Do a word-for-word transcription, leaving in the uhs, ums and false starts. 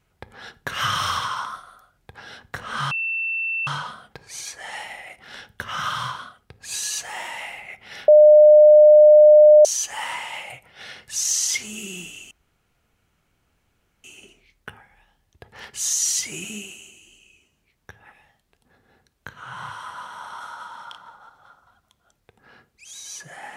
Can't, can't say, can't say, say, secret, secret, can't say.